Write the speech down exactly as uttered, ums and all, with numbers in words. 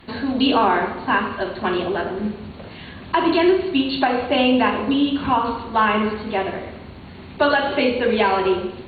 Who we are, class of twenty eleven. I began the speech by saying that we crossed lines together. But let's face the reality.